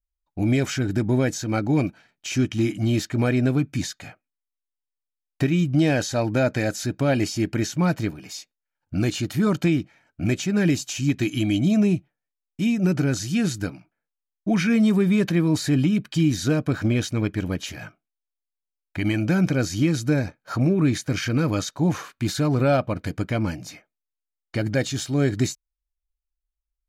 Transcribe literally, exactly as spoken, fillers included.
умевших добывать самогон чуть ли не из комариного писка. Три дня солдаты отсыпались и присматривались, на четвертый начинались чьи-то именины, и над разъездом уже не выветривался липкий запах местного первача. Комендант разъезда, хмурый старшина Восков, писал рапорты по команде. Когда число их достигало